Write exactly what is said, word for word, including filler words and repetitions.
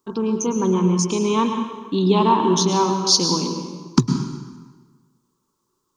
Sartu nintzen, baina neskenean ilara luzea zegoen.